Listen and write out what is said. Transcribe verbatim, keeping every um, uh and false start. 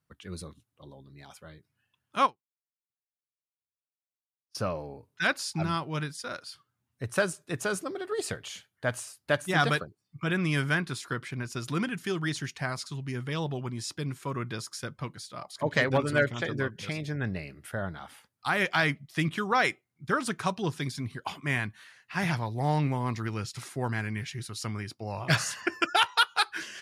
which it was a Alolan Meowth, right? Oh. So that's um, not what it says. It says it says limited research. That's that's yeah, the difference. but but in the event description, it says limited field research tasks will be available when you spin photo discs at Pokestops. Okay, well then they're cha- they're changing the name. Fair enough. I I think you're right. There's a couple of things in here. Oh man, I have a long laundry list of formatting issues with some of these blogs.